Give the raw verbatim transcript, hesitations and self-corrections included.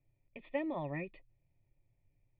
It's them all right.